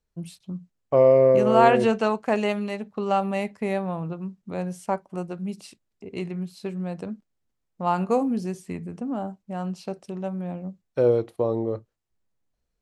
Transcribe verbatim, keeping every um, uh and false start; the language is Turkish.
Yapmıştım. Ay, Yıllarca da o kalemleri kullanmaya kıyamadım. Böyle sakladım. Hiç elimi sürmedim. Van Gogh Müzesi'ydi, değil mi? Yanlış hatırlamıyorum. evet, Van Gogh.